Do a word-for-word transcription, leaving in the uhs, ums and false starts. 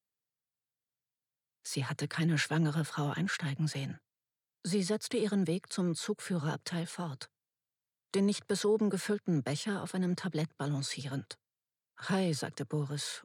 Sie hatte keine schwangere Frau einsteigen sehen. Sie setzte ihren Weg zum Zugführerabteil fort, den nicht bis oben gefüllten Becher auf einem Tablett balancierend. »Hi«, sagte Boris